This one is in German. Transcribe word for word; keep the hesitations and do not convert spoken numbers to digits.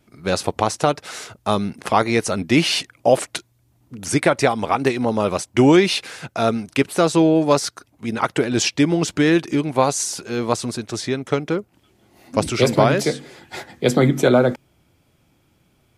wer es verpasst hat. Ähm, Frage jetzt an dich. Oft sickert ja am Rande immer mal was durch. Ähm, gibt's da so was wie ein aktuelles Stimmungsbild, irgendwas, äh, was uns interessieren könnte? Was du schon erstmal weißt? Gibt's ja, erstmal gibt's ja leider